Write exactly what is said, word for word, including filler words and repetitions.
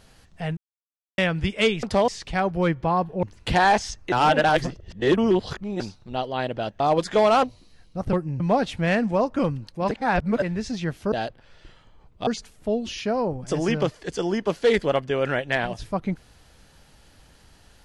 And I am the ace, Cowboy Bob or Cass. I'm not lying about that. Uh, what's going on? Nothing much, man. Welcome. Welcome. And this is your first, that. first full show. It's a leap a, of it's a leap of faith what I'm doing right now. It's fucking